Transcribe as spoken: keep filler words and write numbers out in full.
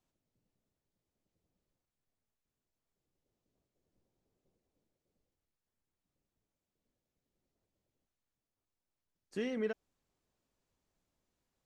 Sí, mira.